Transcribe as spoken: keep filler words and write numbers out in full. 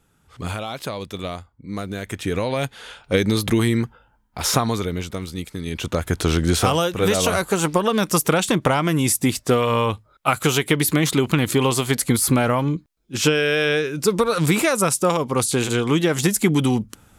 hrať, alebo teda mať nejaké tie role jedno s druhým a samozrejme, že tam vznikne niečo takéto, že kde sa ale predáva. Ale vieš čo, akože podľa mňa to strašne pramení z týchto, akože keby sme išli úplne filozofickým smerom, že to vychádza z toho proste, že ľudia vždycky budú